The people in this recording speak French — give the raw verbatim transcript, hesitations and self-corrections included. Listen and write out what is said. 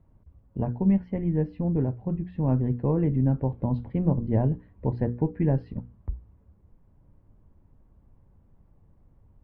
La commercialisation de la production agricole est d'une importance primordiale pour cette population.